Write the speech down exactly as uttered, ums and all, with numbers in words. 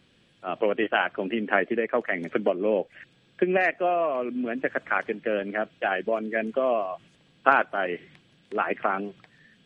ประวัติศาสตร์ของทีมไทยที่ได้เข้าแข่งในฟุตบอลโลกครึ่งแรกก็เหมือนจะขาดขาดเกินๆครับจ่ายบอลกันก็พลาดไปหลายครั้ง